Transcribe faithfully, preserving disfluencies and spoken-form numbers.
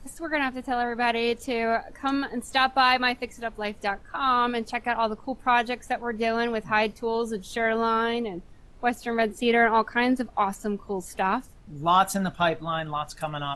we're gonna have to tell everybody to come and stop by my fix it up life dot com and check out all the cool projects that we're doing with Hide Tools and Shoreline and Western Red Cedar and all kinds of awesome cool stuff. Lots in the pipeline, lots coming up.